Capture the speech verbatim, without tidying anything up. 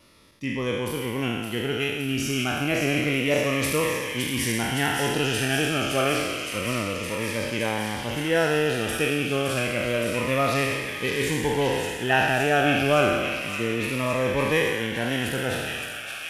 tipo de puestos, pues bueno, yo creo que ni se imagina tener que lidiar con esto y, y se imagina otros escenarios en los cuales, pues bueno, los deportistas aspiran a facilidades, los técnicos, hay que apoyar el deporte base, es un poco la tarea habitual de, de una barra de deporte, en cambio en este caso